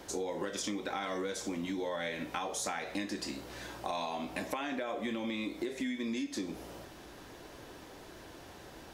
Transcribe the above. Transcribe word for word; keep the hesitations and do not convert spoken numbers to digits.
or registering with the I R S when you are an outside entity, um, and find out, you know what I mean, if you even need to